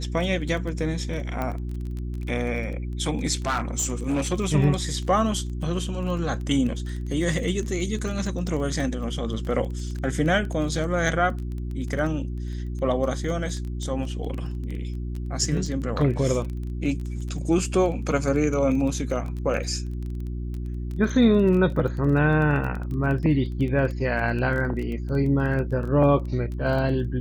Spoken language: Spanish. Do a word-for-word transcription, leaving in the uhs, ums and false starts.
España ya pertenece a... Eh, son hispanos. Nosotros somos uh-huh. los hispanos, nosotros somos los latinos. Ellos, ellos, ellos crean esa controversia entre nosotros, pero al final, cuando se habla de rap y crean colaboraciones, somos uno. Y ha sido uh-huh. siempre bueno. Concuerdo. ¿Y tu gusto preferido en música cuál es? Yo soy una persona más dirigida hacia el R and B. Soy más de rock, metal,